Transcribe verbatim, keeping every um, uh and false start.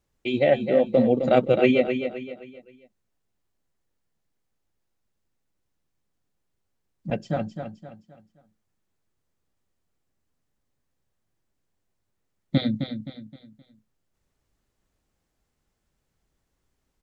यही है जो आपका मूड खराब कर रही है। अच्छा अच्छा अच्छा अच्छा अच्छा। हम्म हम्म हम्म हम्म हम्म।